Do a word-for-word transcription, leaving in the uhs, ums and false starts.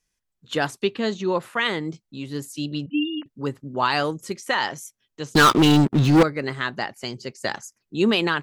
Just because your friend uses C B D with wild success does not mean you are going to have that same success. You may not